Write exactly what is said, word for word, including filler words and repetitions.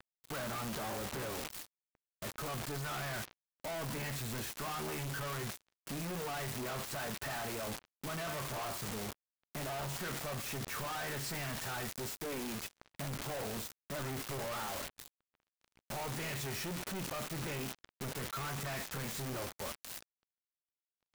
spread on dollar bills. At Club Desire, all dancers are strongly encouraged to utilize the outside patio whenever possible, and all strip clubs should try to sanitize the stage and poles every four hours. All dancers should keep up to date with their contact tracing notebooks.